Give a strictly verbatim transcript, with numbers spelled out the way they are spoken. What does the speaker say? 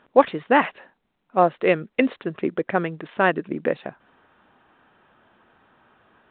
"What is that?" asked Em, instantly becoming decidedly better.